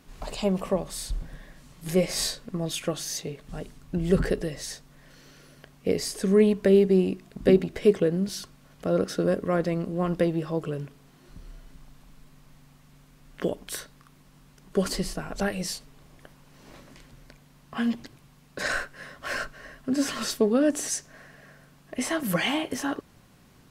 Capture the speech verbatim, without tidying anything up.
I came across this monstrosity. Like, look at this. It's three baby baby piglins, by the looks of it, riding one baby hoglin. What? What is that? That is... I'm... I'm just lost for words. Is that rare? Is that...